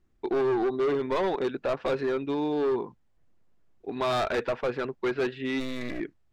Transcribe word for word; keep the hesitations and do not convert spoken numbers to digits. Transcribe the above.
o, o meu irmão, ele tá fazendo uma, ele tá fazendo coisa de